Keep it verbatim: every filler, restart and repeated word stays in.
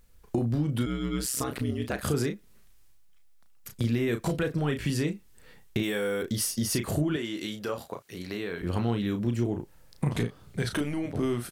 au bout de cinq minutes à creuser, il est complètement épuisé et euh, il, il s'écroule et, et il dort quoi. Et il est euh, vraiment il est au bout du rouleau. Ok. Est-ce que nous on bon. peut